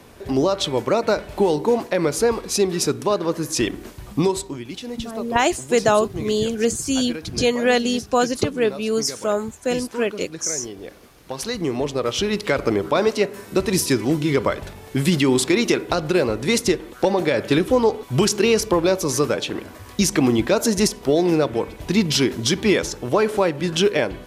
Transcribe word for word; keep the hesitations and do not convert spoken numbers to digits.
Младшего брата Qualcomm эм эс эм семьдесят два двадцать семь. Но с увеличенной частотой. Life Without Me received generally positive reviews from film critics. Последнюю можно расширить картами памяти до тридцати двух гигабайт. Видеоускоритель Adreno двести помогает телефону быстрее справляться с задачами. Из коммуникаций здесь полный набор: три джи, джи пи эс, Wi-Fi би джи эн,